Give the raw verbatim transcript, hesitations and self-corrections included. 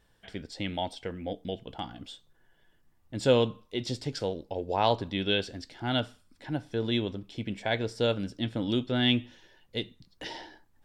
the same monster mul- multiple times. And so it just takes a, a while to do this, and it's kind of kind of fiddly with them keeping track of the stuff and this infinite loop thing. It